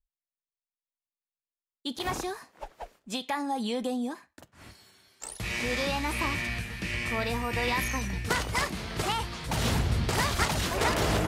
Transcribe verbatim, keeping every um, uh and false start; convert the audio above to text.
行きましょう。時間は有限よ。震えなさい。これほど厄介な。